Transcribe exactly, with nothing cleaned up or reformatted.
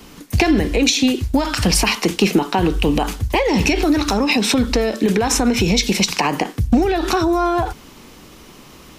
كمل امشي وقف لصحتك كيف ما قالوا الطباء. انا هكاك ونلقى روحي وصلت لبلاصه ما فيهاش كيفاش تتعدى، مول القهوه